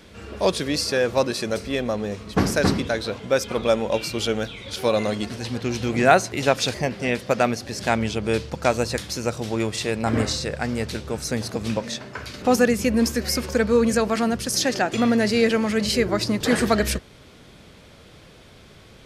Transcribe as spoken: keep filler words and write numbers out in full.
Oczywiście wody się napijemy, mamy jakieś miseczki, także bez problemu obsłużymy czworonogi. Jesteśmy tu już drugi raz i zawsze chętnie wpadamy z pieskami, żeby pokazać, jak psy zachowują się na mieście, a nie tylko w schroniskowym boksie. Pozer jest jednym z tych psów, które były niezauważone przez sześć lat i mamy nadzieję, że może dzisiaj właśnie czyjąś uwagę przy